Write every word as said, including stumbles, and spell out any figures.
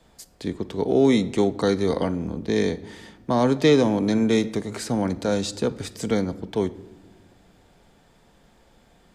っていうことが多い業界ではあるので、まあ、ある程度の年齢とお客様に対してやっぱ失礼なことを